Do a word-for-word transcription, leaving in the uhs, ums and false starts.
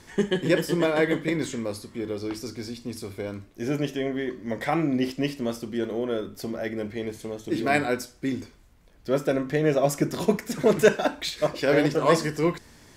Ich habe zu meinem eigenen Penis schon masturbiert, also ist das Gesicht nicht so fern. Ist es nicht irgendwie, man kann nicht nicht masturbieren, ohne zum eigenen Penis zu masturbieren? Ich meine als Bild. Du hast deinen Penis ausgedruckt und angeschaut. Ich habe ihn nicht ausgedruckt.